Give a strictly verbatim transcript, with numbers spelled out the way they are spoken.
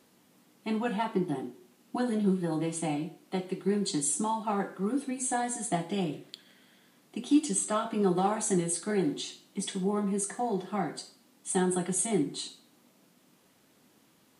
And what happened then? Well, in Whoville they say that the Grinch's small heart grew three sizes that day. The key to stopping a larcenous Grinch is to warm his cold heart. Sounds like a cinch.